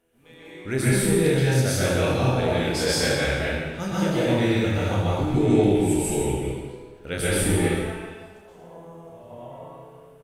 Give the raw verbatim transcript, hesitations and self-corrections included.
Resul-i Ekrem sallallahu aleyhi ve sellem'den hangi amelin daha makbul olduğu soruldu. Resul-i